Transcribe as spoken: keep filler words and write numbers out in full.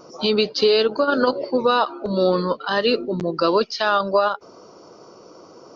ntibiterwa no kuba umuntu ari umugabo cyangwa